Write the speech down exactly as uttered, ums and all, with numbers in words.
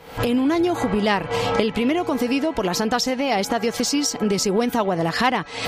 En un año jubilar, el primero concedido por la Santa Sede a esta diócesis de Sigüenza-Guadalajara,